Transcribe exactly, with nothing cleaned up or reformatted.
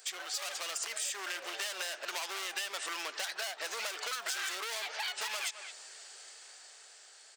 شؤون صفات فلسطين في شؤون البلدان المعضوية دائما في الأمم المتحدة، هذوما الكل باش نزوروهم ثم